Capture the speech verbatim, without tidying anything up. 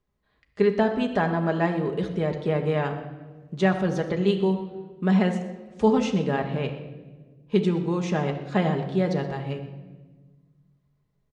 کرتاپی تانا ملایو اختیار کیا گیا جعفر زٹلی کو محض فحش نگار ہے ہجو گو شاعر خیال کیا جاتا ہے۔